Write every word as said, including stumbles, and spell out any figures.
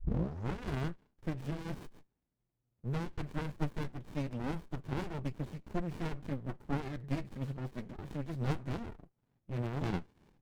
Hosanna to just not address the fact that she lost the title because she couldn't show up to record gigs she was supposed to go. She was just not there, you know?